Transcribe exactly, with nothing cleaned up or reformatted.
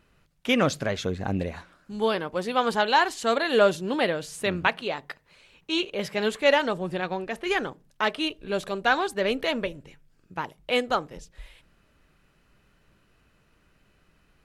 ¿Qué nos traes hoy, Andrea? Bueno, pues hoy vamos a hablar sobre los números, zenbakiak. Y es que en euskera no funciona con castellano. Aquí los contamos de veinte en veinte. Vale, entonces...